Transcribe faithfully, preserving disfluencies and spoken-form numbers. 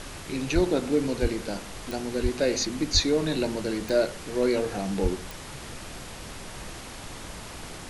Il gioco ha due modalità, la modalità esibizione e la modalità Royal Rumble.